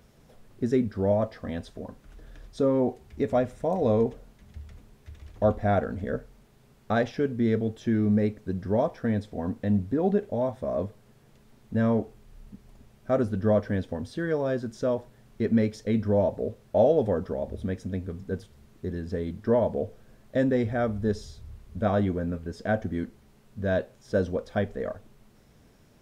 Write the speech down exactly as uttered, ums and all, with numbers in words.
is a draw transform. So if I follow our pattern here, I should be able to make the draw transform and build it off of. Now, how does the draw transform serialize itself? It makes a drawable. All of our drawables makes them think of that's it is a drawable, and they have this value in of this attribute that says what type they are.